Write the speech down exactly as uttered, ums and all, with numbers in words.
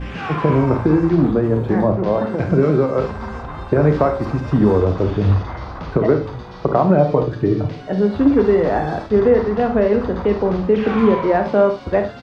Så kan du nogle fede jul med hjem til mig. Det var så, det har ikke faktisk de sidste ti år i hvert fald. Så hvem? Hvor gamle er folk, der skater? Altså jeg synes jo, det er, det er, jo det, det er derfor, jeg elsker skateboarding. Det er fordi, at det er så bredt.